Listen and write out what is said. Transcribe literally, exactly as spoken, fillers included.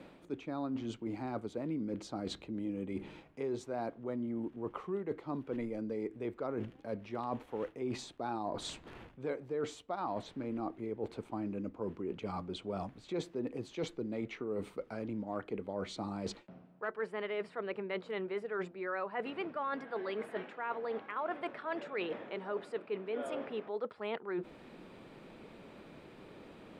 The challenges we have as any mid-sized community is that when you recruit a company and they, they've got a, a job for a spouse, their, their spouse may not be able to find an appropriate job as well. It's just the, it's just the nature of any market of our size. Representatives from the Convention and Visitors Bureau have even gone to the lengths of traveling out of the country in hopes of convincing people to plant roots.